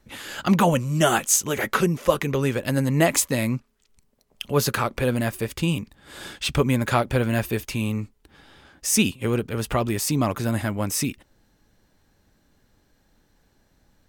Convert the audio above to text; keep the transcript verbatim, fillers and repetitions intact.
I'm going nuts. Like, I couldn't fucking believe it. And then the next thing was the cockpit of an F fifteen. She put me in the cockpit of an F fifteen C. It would it was probably a C model because I only had one seat.